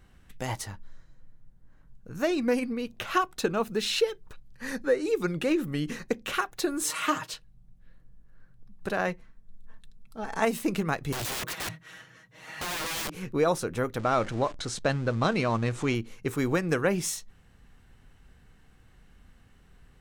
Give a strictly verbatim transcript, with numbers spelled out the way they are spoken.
Better. They made me captain of the ship. They even gave me a captain's hat. But I... I think it might be a joke. We also joked about what to spend the money on if we if we win the race.